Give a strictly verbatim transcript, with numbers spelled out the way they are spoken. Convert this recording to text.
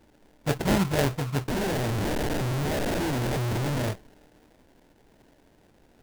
The converse of the